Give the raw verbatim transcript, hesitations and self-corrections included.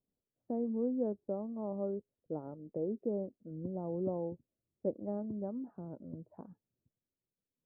細妹約咗我去藍地嘅五樓路食晏飲下午茶